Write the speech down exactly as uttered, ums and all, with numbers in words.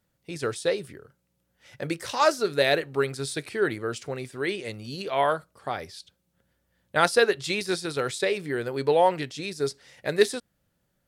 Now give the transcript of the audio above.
He's our Savior. And because of that, it brings us security. Verse twenty-three, and ye are Christ. Now, I said that Jesus is our Savior and that we belong to Jesus, and this is